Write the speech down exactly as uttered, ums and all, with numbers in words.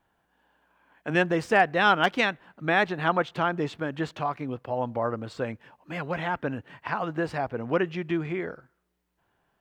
And then they sat down, and I can't imagine how much time they spent just talking with Paul and Barnabas, saying, oh, man, what happened? How did this happen? And what did you do here?